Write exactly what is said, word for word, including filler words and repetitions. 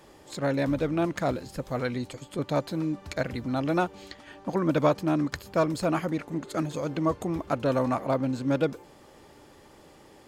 استراليا مدبنان كال استفاللي تحسوتاتن قريبنا لنا نقول مدباتنا مكتتال مسانا حبيركم كتصنح سعود دمكم أدلونا أقرابن زمدب